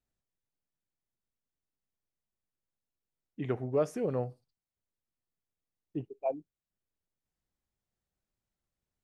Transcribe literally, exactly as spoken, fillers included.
¿Y lo jugaste o no? ¿Y qué tal?